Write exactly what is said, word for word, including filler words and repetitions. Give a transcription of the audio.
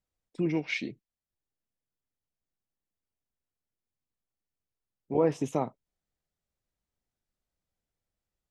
Toujours chier. Ouais, c'est ça.